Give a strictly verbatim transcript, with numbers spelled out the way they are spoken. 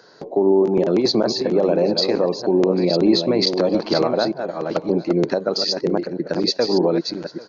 El colonialisme seria l'herència del colonialisme històric i alhora la continuïtat del sistema capitalista globalitzat.